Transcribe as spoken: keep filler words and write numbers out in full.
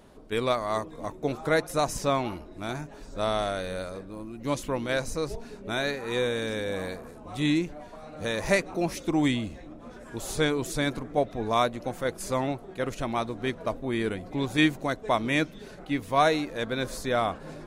pela a, a concretização, né, da, de umas promessas, né, é, de é, reconstruir o, ce, o Centro Popular de Confecção, que era o chamado Beco da Poeira, inclusive com equipamento que vai é, beneficiar